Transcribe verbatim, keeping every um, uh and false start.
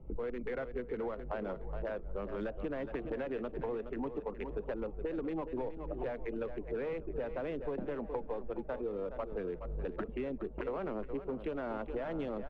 poder integrarse a ese lugar. Bueno, o sea, con relación a ese escenario no te puedo decir mucho porque, o sea, lo, sé lo mismo que vos, o sea, que lo que se ve, o sea, también puede ser un poco autoritario de parte de, del presidente, pero bueno, así funciona hace años